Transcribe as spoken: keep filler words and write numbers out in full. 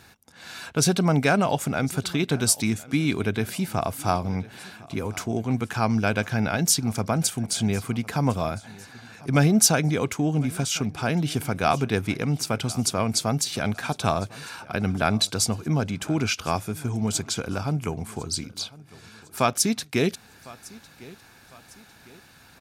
Das hätte man gerne auch von einem Vertreter des D F B oder der FIFA erfahren. Die Autoren bekamen leider keinen einzigen Verbandsfunktionär vor die Kamera. Immerhin zeigen die Autoren die fast schon peinliche Vergabe der W M zweitausendzweiundzwanzig an Katar, einem Land, das noch immer die Todesstrafe für homosexuelle Handlungen vorsieht. Fazit: Geld